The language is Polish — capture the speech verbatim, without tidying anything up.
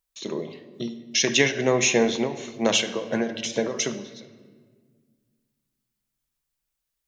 strój i przedzierzgnął się znów w naszego energicznego przywódcę.